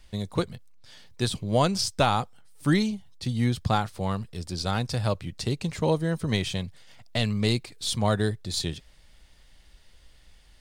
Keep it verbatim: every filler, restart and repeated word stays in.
equipment. This one-stop, free-to-use platform is designed to help you take control of your information and make smarter decisions.